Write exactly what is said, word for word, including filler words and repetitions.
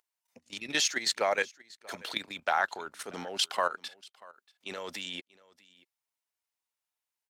the industry's got it completely backward for the most part. You know, the